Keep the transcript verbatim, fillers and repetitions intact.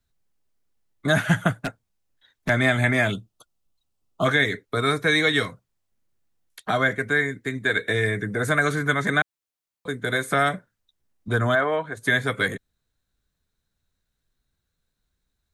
Genial, genial. Ok, pues entonces te digo yo. A ver, ¿qué te, te, inter- eh, ¿te interesa negocios internacionales? ¿Te interesa de nuevo gestión estratégica?